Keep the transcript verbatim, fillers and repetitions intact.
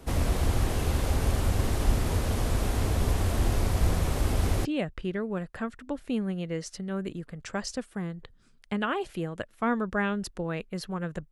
Peter, what a comfortable feeling it is to know that you can trust a friend. And I feel that Farmer Brown's boy is one of the